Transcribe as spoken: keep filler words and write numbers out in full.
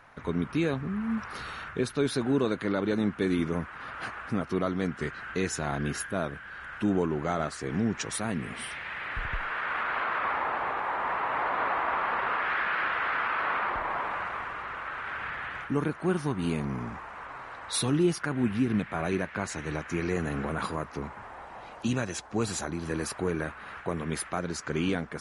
Con mi tía, estoy seguro de que le habrían impedido. Naturalmente, esa amistad tuvo lugar hace muchos años. Lo recuerdo bien. Solía escabullirme para ir a casa de la tía Elena en Guanajuato. Iba después de salir de la escuela, cuando mis padres creían que